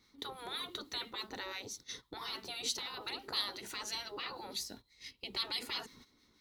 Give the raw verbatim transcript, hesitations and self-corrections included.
muito, muito tempo atrás, um ratinho estava brincando e fazendo bagunça. E também fazendo